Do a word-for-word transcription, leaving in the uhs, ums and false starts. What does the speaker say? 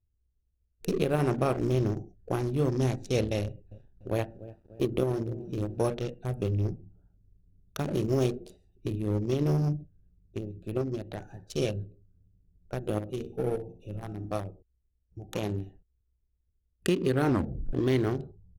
Ki i rana about meno kwan yo me acel-le wek idonyo i Obote avenue ka ingwec i yo meno i kilomita acel ka dok i o i rana about mukene. Ki i rana about meno